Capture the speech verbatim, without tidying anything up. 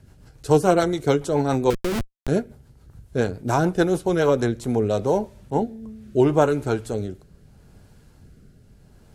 저 사람이 결정한 것은 예? 예, 나한테는 손해가 될지 몰라도 어? 올바른 결정일